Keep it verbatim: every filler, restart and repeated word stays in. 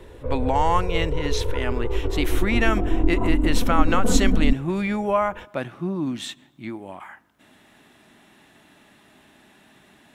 belong in his family. See, freedom is found not simply in who you are, but whose you are.